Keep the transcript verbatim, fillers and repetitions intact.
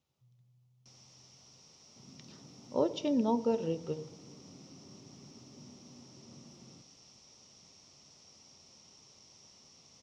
Очень много рыбы.